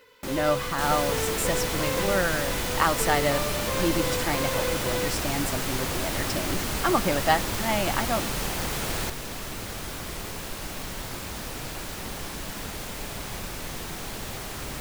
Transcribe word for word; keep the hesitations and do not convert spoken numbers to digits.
know how successful they were outside of maybe just trying to help people understand something or be entertained. I'm okay with that. I, I don't...